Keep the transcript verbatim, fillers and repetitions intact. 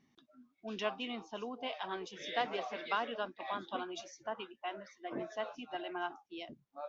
Un giardino in salute ha la necessità di esser vario tanto quanto ha la necessità di difendersi dagli insetti e dalle malattie.